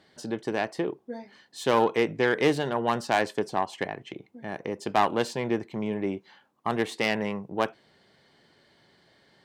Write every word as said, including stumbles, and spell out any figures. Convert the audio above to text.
sensitive to that too. Right. So it, there isn't a one-size-fits-all strategy. Right. Uh, it's about listening to the community, understanding what